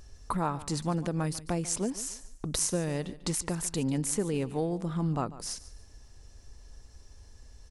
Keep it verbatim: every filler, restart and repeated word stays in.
Craft is one of the most baseless, absurd, disgusting and silly of all the humbugs.